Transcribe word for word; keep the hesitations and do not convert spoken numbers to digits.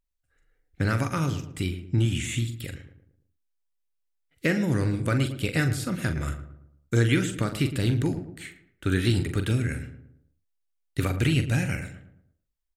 Men han var alltid nyfiken. En morgon var Nicke ensam hemma och höll just på att titta i en bok då det ringde på dörren. Det var brevbäraren.